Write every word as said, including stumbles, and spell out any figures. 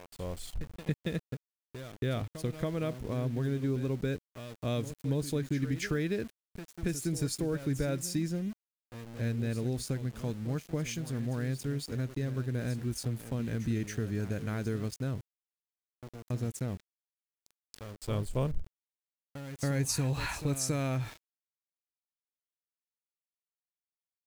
sauce. Yeah, so coming up, um, we're going to do a little bit of most likely to be traded, Pistons historically bad season, and then a little segment called More Questions or More Answers, and at the end we're going to end with some fun N B A trivia that neither of us know. How's that sound? Sounds fun. Alright, so let's, uh...